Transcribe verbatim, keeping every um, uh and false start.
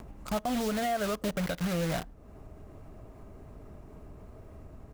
เขาต้องรู้แน่เลยว่ากูเป็นกระเทยอ่ะ